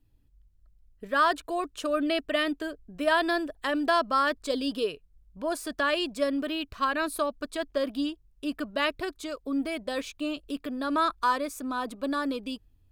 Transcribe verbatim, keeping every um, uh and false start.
राजकोट छोड़ने परैंत्त दयानंद अहमदाबाद चली गे, बो सताई जनवरी ठारां सौ पच्चतर गी इक बैठक च उं'दे दर्शकें इक नमां आर्य समाज बनाने दी